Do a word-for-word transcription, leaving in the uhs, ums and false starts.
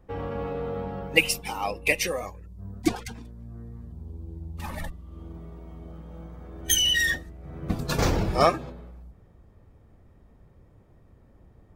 Nix, pal. Get your own. Huh?